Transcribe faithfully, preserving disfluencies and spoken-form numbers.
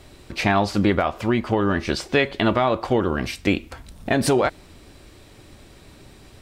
channels to be about three quarter inches thick and about a quarter inch deep. And so